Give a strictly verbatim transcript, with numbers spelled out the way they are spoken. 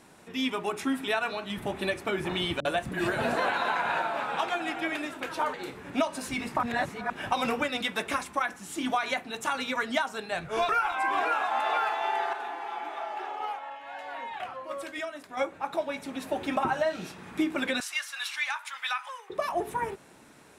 Diva, but truthfully, I don't want you fucking exposing me either, let's be real. I'm only doing this for charity, not to see this fucking lesson. I'm gonna win and give the cash prize to C Y F, Natalia and Yaz and them. But to be honest, bro, I can't wait till this fucking battle ends. People are gonna see us in the street after and be like, oh, battle friend.